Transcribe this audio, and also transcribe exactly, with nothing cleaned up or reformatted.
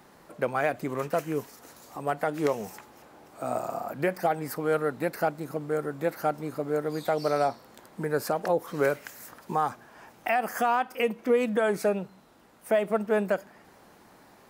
Damaya ti berontak yo, amatak yo. Dit gaat niet gebeuren, dit gaat niet gebeuren, dit gaat niet gebeuren. Wie tak berada, binnen sap ook gebeurd. Maar er gaat in tweeduizend vijfentwintig